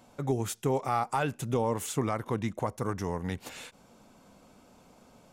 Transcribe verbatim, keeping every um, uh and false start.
agosto a Altdorf sull'arco di quattro giorni.